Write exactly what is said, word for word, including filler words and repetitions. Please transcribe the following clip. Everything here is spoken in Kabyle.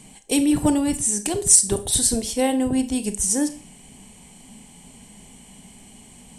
imi kunwi tezgam tesduqqusem kra n wid i yeddzen